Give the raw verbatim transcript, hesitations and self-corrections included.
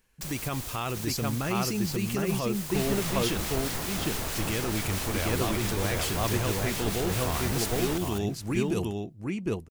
To become part of this become amazing, of this beacon, amazing of hope, beacon of hope, vision. vision. Together we can put Together our love into action love to help people of all kinds build or rebuild or rebuild.